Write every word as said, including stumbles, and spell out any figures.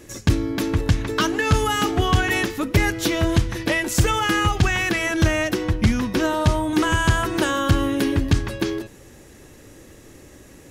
I knew I wouldn't forget you, and so I went and let you blow my mind.